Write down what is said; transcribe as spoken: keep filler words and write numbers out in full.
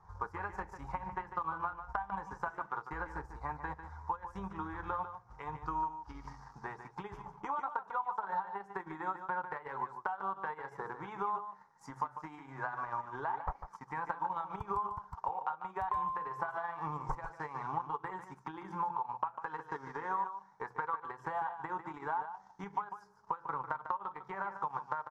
Pues si eres exigente, esto no es tan necesario, pero si eres exigente, puedes incluirlo en tu kit de ciclismo. Y bueno, hasta aquí vamos a dejar este video. Espero te haya gustado, te haya servido. Si fue así, dame un like. Si tienes algún amigo o amiga interesada en iniciarse en el mundo del ciclismo, compártele este video. Espero que les sea de utilidad y pues puedes preguntar todo lo que quieras, comentar